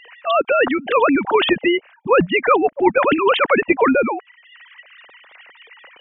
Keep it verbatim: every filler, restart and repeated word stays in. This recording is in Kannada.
ಆತ ಯುದ್ಧವನ್ನು ಘೋಷಿಸಿ ವಜ್ಜಿಕ ಒಕ್ಕೂಟವನ್ನು ವಶಪಡಿಸಿಕೊಂಡನು.